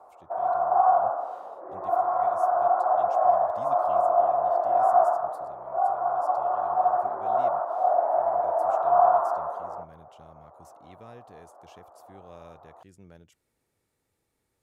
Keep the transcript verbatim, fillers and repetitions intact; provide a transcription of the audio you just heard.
steht weiterhin im Raum. Und die Frage ist, wird Jens Spahn auch diese Krise, die ja nicht die erste ist im Zusammenhang mit seinem Ministerium, irgendwie überleben? Fragen dazu stellen wir jetzt dem Krisenmanager Markus Ewald. Er ist Geschäftsführer der Krisenmanagement